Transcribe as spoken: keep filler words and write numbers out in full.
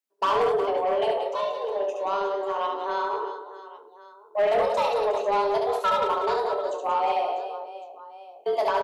나는 근데 원래 혼자 있는 걸 좋아하는 사람이야. 원래 혼자 있는 걸 좋아하는데 또 사람 만나는 것도 좋아해. 근데 나는